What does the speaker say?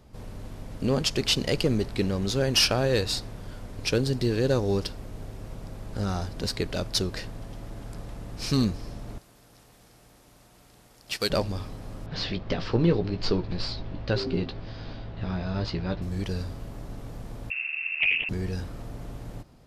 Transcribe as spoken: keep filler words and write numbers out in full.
Nur ein Stückchen Ecke mitgenommen, so ein Scheiß. Und schon sind die Räder rot. Ah, das gibt Abzug. Hm. Ich wollte auch mal. Was, wie der vor mir rumgezogen ist. Wie das geht. Ja, ja, sie werden müde. Müde.